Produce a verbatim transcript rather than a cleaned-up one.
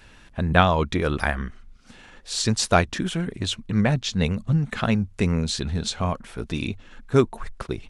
And now, dear lamb, since thy tutor is imagining unkind things in his heart for thee, go quickly,